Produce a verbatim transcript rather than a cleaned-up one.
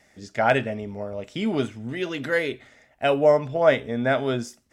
just got it anymore. Like, he was really great at one point, and that was